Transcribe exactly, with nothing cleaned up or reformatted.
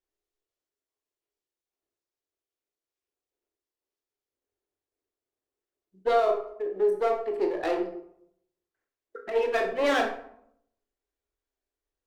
بالظبط بالظبط كده، ايوه. هي مبنيه على